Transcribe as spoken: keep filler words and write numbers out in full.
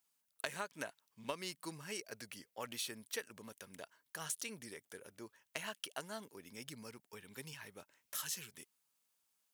ꯑꯩꯍꯥꯛꯅ ꯃꯃꯤ ꯀꯨꯝꯍꯩ ꯑꯗꯨꯒꯤ ꯑꯣꯗꯤꯁꯟ ꯆꯠꯂꯨꯕ ꯃꯇꯝꯗ ꯀꯥꯁꯇꯤꯡ ꯗꯤꯔꯦꯛꯇꯔ ꯑꯗꯨ ꯑꯩꯍꯥꯛꯀꯤ ꯑꯉꯥꯡ ꯑꯣꯏꯔꯤꯉꯩꯒꯤ ꯃꯔꯨꯞ ꯑꯣꯏꯔꯝꯒꯅꯤ ꯍꯥꯏꯕ ꯊꯥꯖꯔꯨꯗꯦ ꯫